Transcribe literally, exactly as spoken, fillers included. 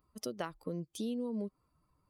da continuo mutamento